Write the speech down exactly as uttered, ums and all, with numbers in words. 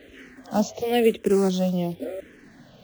Остановить приложение.